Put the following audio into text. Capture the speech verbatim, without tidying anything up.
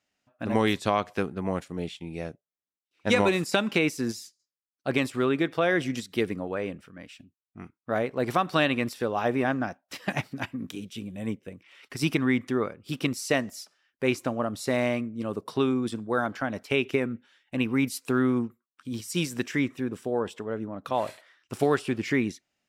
The more you talk, the, the more information you get. And yeah, more... but in some cases, against really good players, you're just giving away information, hmm. right? Like if I'm playing against Phil Ivey, I'm not, I'm not engaging in anything because he can read through it. He can sense based on what I'm saying, you know, the clues and where I'm trying to take him. And he reads through, he sees the tree through the forest or whatever you want to call it, the forest through the trees.